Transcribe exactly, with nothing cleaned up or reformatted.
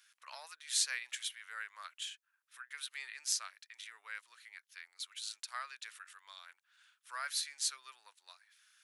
but all that you say interests me very much, for it gives me an insight into your way of looking at things which is entirely different from mine, for I've seen so little of life.